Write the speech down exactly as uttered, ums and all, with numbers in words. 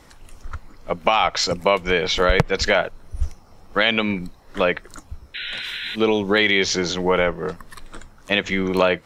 a box above this, right? That's got random like little radiuses and whatever. And if you like